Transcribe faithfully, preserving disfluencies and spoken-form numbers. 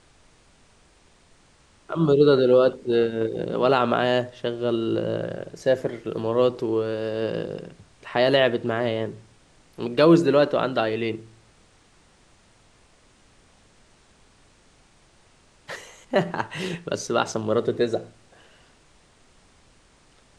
عم رضا دلوقتي آه، ولع معاه شغل، آه، سافر الإمارات والحياة لعبت معاه يعني. متجوز دلوقتي وعنده عيلين. بس بقى أحسن مراته تزعل.